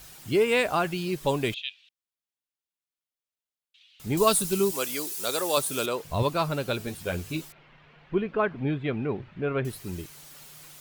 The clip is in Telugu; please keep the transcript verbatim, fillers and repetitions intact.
ఏఏఆర్డీఈ ఫౌండేషన్ నివాసితులు మరియు నగరవాసులలో అవగాహన కల్పించడానికి పులికాట్ మ్యూజియంను నిర్వహిస్తుంది.